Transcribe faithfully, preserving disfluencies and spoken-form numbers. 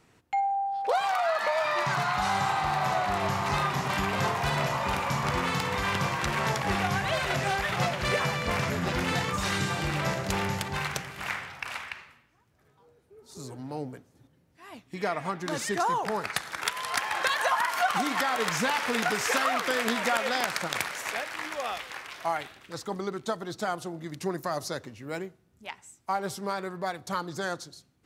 This is a moment. He got one hundred sixty Let's go. points. That's awesome. He got exactly the same thing he got last time. Setting you up. All right, that's going to be a little bit tougher this time, so we'll give you twenty-five seconds. You ready? Yes. All right, let's remind everybody of Tommy's answers.